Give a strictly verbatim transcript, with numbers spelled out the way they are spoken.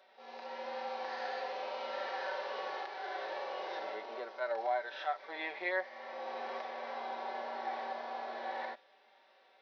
So we can get a better, wider shot for you here.